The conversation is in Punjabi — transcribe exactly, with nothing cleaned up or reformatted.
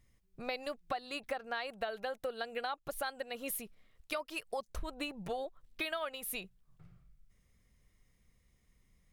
ਮੈਨੂੰ ਪੱਲੀਕਰਨਾਈ ਦਲਦਲ ਤੋਂ ਲੰਘਣਾ ਪਸੰਦ ਨਹੀਂ ਸੀ ਕਿਉਂਕਿ ਉੱਥੋਂ ਦੀ ਬੋ ਘਿਣਾਉਣੀ ਸੀ।